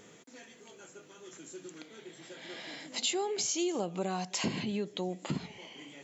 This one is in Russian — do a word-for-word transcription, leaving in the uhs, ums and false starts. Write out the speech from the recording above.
в чем сила брат ютуб